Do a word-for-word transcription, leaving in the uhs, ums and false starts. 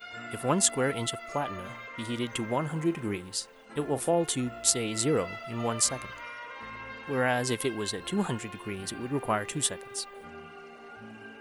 If one square inch of platina be heated to one hundred degrees, it will fall to, say, zero in one second, whereas if it was at two hundred degrees, it would require two seconds.